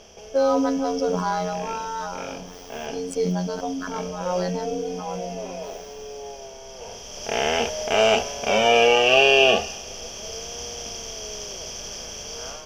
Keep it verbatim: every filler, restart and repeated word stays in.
ก็มันทำสุดท้ายแล้วว่าตีสี่มันก็ต้องทำเราแค่ไม่ได้นอนเลย